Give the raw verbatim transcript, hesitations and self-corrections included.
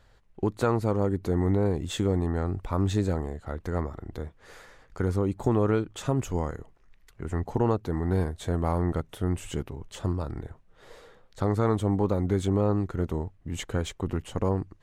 옷 장사를 하기 때문에 이 시간이면 밤시장에 갈 때가 많은데 그래서 이 코너를 참 좋아해요. 요즘 코로나 때문에 제 마음 같은 주제도 참 많네요. 장사는 전보다 안 되지만 그래도 뮤지카의 식구들처럼